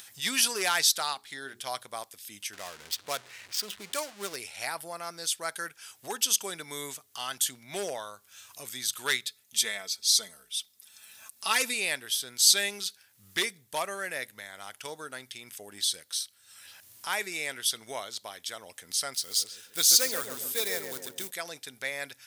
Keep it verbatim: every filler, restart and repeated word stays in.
Usually I stop here to talk about the featured artist, but since we don't really have one on this record, we're just going to move on to more of these great jazz singers. Ivy Anderson sings Big Butter and Egg Man, October nineteen forty-six. Ivy Anderson was, by general consensus, the singer who fit in with the Duke Ellington Band